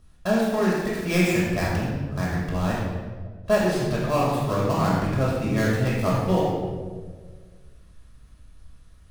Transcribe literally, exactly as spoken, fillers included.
As for asphyxiation, Captain, I replied, that isn't a cause for alarm because the air tanks are full.